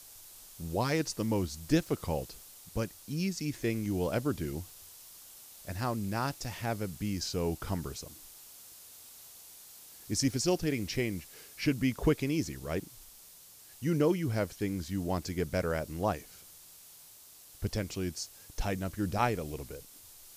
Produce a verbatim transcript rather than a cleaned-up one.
why it's the most difficult but easy thing you will ever do, and how not to have it be so cumbersome. You see, facilitating change should be quick and easy, right? You know you have things you want to get better at in life. Potentially it's tighten up your diet a little bit,